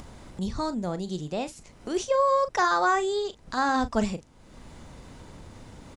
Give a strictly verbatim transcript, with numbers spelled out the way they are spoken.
日本のおにぎりです。うひょー、かわいい。あーこれ